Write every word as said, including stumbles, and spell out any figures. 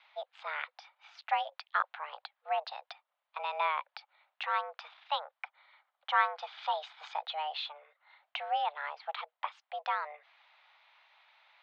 It sat, straight, upright, rigid, and inert, trying to think, trying to face the situation, to realize what had best be done.